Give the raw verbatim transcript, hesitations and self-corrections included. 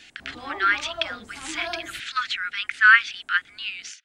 The poor Nightingale was set in a flutter of anxiety by the news.